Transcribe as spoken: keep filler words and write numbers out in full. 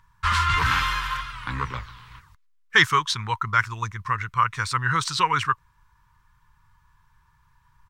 And good luck. Hey folks, and welcome back to the Lincoln Project Podcast. I'm your host, as always, Rick.